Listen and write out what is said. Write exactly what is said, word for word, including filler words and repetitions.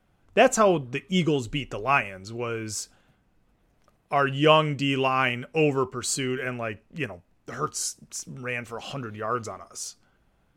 That's how the Eagles beat the Lions, was our young D-line over pursued, and like, you know, Hurts ran for one hundred yards on us.